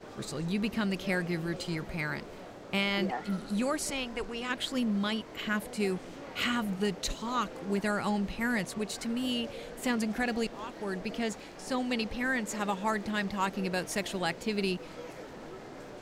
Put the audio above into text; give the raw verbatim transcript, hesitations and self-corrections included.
So you become the caregiver to your parent. And yes. You're saying that we actually might have to have the talk with our own parents, which to me sounds incredibly awkward because so many parents have a hard time talking about sexual activity